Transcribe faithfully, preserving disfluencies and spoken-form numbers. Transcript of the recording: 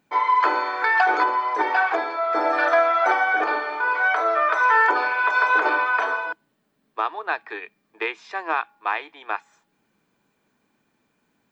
まもなく列車が参ります。